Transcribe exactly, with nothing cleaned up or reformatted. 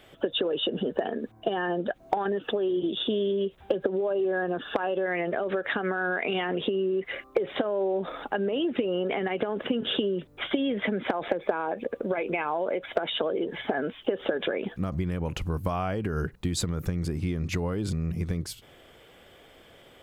situation he's in. And honestly, he is a warrior and a fighter and an overcomer, and he is so amazing. And I don't think he sees himself as that right now, especially since his surgery. Not being able to provide or do some of the things that he enjoys, and he thinks